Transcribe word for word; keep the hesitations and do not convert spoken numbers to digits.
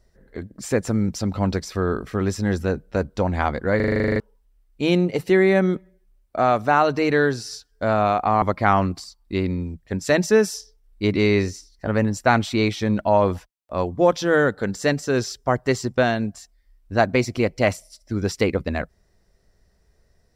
set some some context for for listeners that that don't have it, right? In Ethereum, uh, validators uh, have accounts in consensus. It is kind of an instantiation of a watcher, a consensus participant that basically attests to the state of the network.